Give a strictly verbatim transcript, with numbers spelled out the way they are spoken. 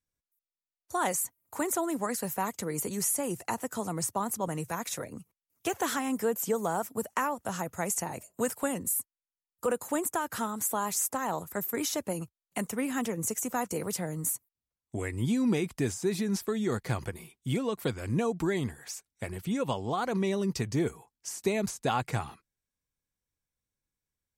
Plus, Quince only works with factories that use safe, ethical, and responsible manufacturing. Get the high-end goods you'll love without the high price tag with Quince. Go to quince.com slash style for free shipping and three sixty-five day returns. When you make decisions for your company, you look for the no-brainers. And if you have a lot of mailing to do, Stamps dot com